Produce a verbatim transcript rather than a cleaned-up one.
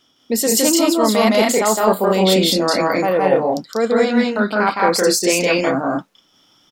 Missus Tingle's romantic self-revelations are incredible, furthering her captor's disdain for her.